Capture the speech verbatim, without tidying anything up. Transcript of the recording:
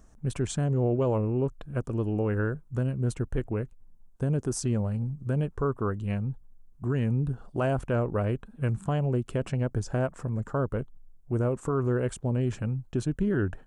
Mister Samuel Weller looked at the little lawyer, then at Mister Pickwick, then at the ceiling, then at Perker again, grinned, laughed outright, and finally, catching up his hat from the carpet, without further explanation, disappeared.